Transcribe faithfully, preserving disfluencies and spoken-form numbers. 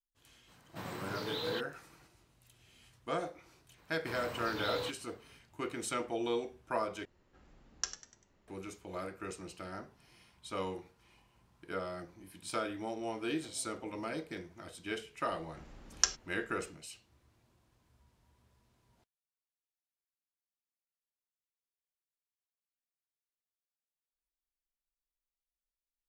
around it there. But happy how it turned out. It's just a quick and simple little project we'll just pull out at Christmas time. So uh, if you decide you want one of these, it's simple to make, and I suggest you try one. Merry Christmas.